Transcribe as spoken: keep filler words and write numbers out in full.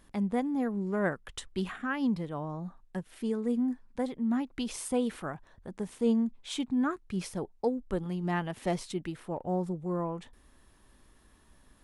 And then there lurked behind it all a feeling that it might be safer that the thing should not be so openly manifested before all the world.